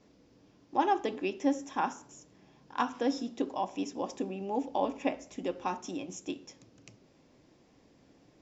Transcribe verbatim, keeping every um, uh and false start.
One of the greatest tasks after he took office was to remove all threats to the party and state.